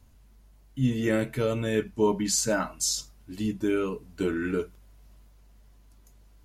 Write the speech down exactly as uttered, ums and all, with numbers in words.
Il y incarnait Bobby Sands, leader de l'.